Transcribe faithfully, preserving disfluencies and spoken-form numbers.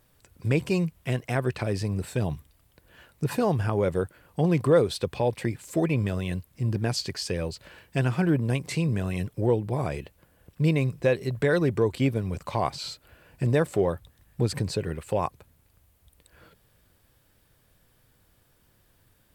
making and advertising the film. The film, however, only grossed a paltry forty million dollars in domestic sales and one hundred nineteen million dollars worldwide, meaning that it barely broke even with costs, and therefore was considered a flop.